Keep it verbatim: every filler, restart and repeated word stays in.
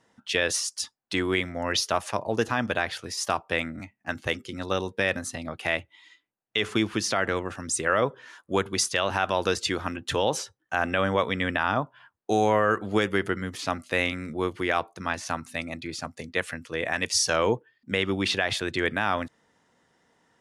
just doing more stuff all the time, but actually stopping and thinking a little bit and saying, okay, if we would start over from zero, would we still have all those two hundred tools, uh, knowing what we knew now? Or would we remove something? Would we optimize something and do something differently? And if so, maybe we should actually do it now.